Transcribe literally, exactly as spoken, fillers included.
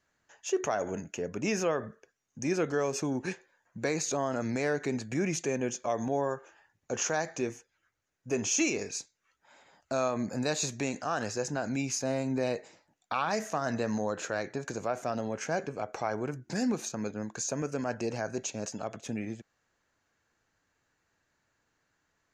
She probably wouldn't care. But these are these are girls who, based on Americans' beauty standards, are more attractive than she is. Um, and that's just being honest. That's not me saying that I find them more attractive, because if I found them more attractive, I probably would have been with some of them, because some of them I did have the chance and opportunity to